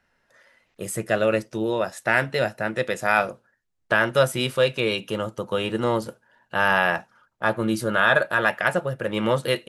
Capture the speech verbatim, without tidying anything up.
Ese calor estuvo bastante, bastante pesado. Tanto así fue que, que nos tocó irnos a, a acondicionar a la casa, pues prendimos el,